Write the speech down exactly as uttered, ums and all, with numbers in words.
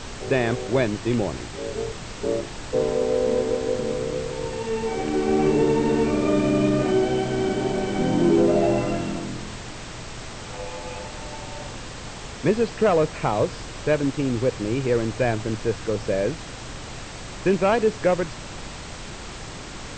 damp Wednesday morning. Missus Trellis House, seventeen Whitney, here in San Francisco, says, "Since I discovered